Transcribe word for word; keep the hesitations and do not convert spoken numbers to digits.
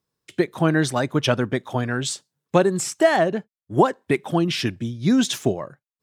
Bitcoiners like which other Bitcoiners, but instead what Bitcoin should be used for.